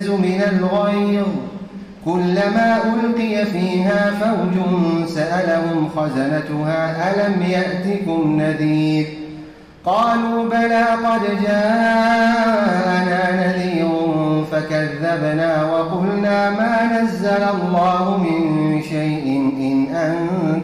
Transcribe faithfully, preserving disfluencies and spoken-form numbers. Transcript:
من الغيظ كلما ألقي فيها فوج سألهم خزنتها ألم يأتكم نذير قالوا بلى قد جاءنا نذير فكذبنا وقلنا ما نزل الله من شيء إن أنتم